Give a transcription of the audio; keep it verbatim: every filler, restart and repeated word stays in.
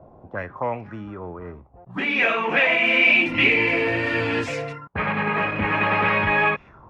ใจของ วี โอ เอ วี โอ เอ News